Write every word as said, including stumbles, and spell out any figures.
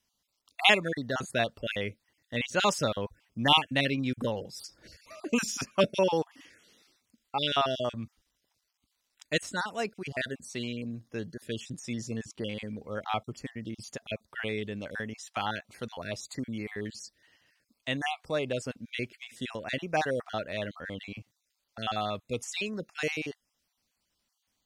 Adam already does that play, and he's also not netting you goals. so, um, it's not like we haven't seen the deficiencies in his game or opportunities to upgrade in the Ernie spot for the last two years. And that play doesn't make me feel any better about Adam Ernie. Uh, but seeing the play